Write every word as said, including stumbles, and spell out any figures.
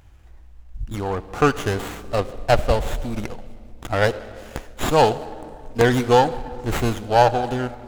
your purchase of F L Studio. Alright, so there you go. This is wall holder